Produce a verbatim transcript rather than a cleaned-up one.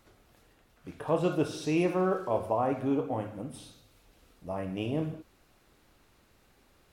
Because of the savour of thy good ointments, thy name